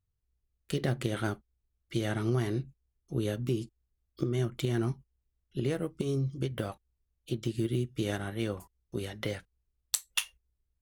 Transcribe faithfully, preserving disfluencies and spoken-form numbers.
ki dakika pyera angwen wi abic me otyeno lyero piny bï dök ï digiri pyera arïö wi adek.